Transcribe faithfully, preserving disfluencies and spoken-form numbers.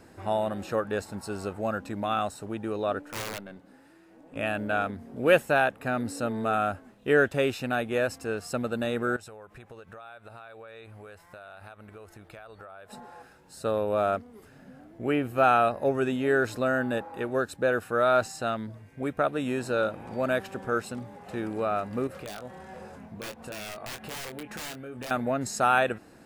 hauling them short distances of one or two miles, so we do a lot of trailing, and and um, with that comes some uh, irritation, I guess, to some of the neighbors or people that drive the highway with uh, having to go through cattle drives. So uh, we've uh, over the years learned that it works better for us. Um, we probably use a one extra person to uh, move cattle, but uh, our cattle, we try and move down one side of